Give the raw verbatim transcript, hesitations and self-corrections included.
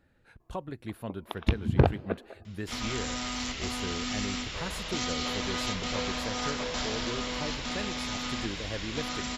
publicly funded fertility treatment this year. Is there any capacity though for this in the public sector, or will private clinics have to do the heavy lifting?